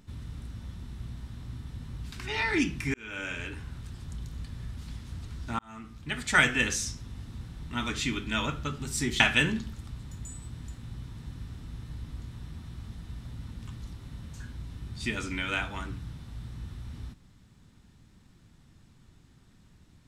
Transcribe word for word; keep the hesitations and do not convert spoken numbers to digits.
Very good. Um, never tried this. Not like she would know it, but let's see if she... Seven. She doesn't know that one.